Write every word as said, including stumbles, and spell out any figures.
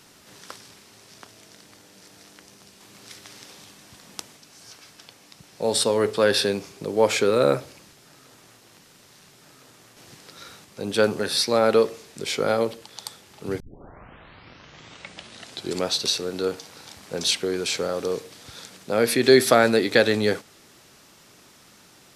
Also replacing the washer there. Then gently slide up the shroud and to your master cylinder, then screw the shroud up. Now if you do find that you're getting your